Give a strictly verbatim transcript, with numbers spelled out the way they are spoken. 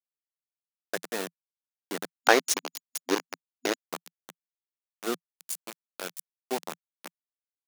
ihre einzige Funktion wird als Vorwand.